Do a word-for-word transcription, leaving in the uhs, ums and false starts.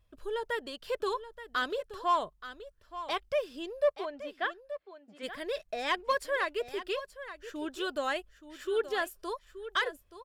নির্ভুলতা দেখে তো আমি থ। একটা হিন্দু পঞ্জিকা যেখানে এক বছর আগে থেকে সূর্যোদয়, সূর্যাস্ত আর